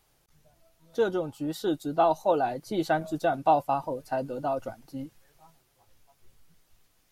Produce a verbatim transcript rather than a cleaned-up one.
这种局势直到后来稷山之战爆发后才得到转机。